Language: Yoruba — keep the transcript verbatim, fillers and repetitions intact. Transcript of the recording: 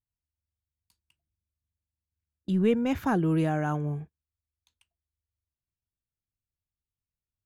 Ìwé mẹ́fà lórí ara wọn.